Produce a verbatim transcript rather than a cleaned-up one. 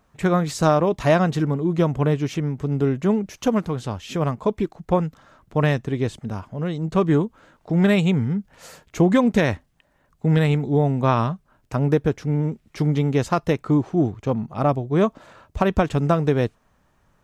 최강시사로 다양한 질문, 의견 보내주신 분들 중 추첨을 통해서 시원한 커피 쿠폰 보내드리겠습니다. 오늘 인터뷰 국민의힘 조경태 국민의힘 의원과 당대표 중, 중징계 사태 그 후 좀 알아보고요. 팔이팔 전당대회